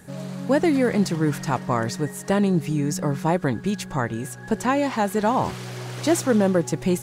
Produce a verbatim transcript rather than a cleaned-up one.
Whether you're into rooftop bars with stunning views or vibrant beach parties, Pattaya has it all. Just remember to pace